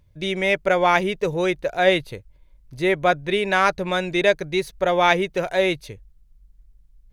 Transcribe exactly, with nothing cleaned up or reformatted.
नदीमे प्रवाहित होइत अछि, जे बद्रीनाथ मन्दिरक दिस प्रवाहित अछि।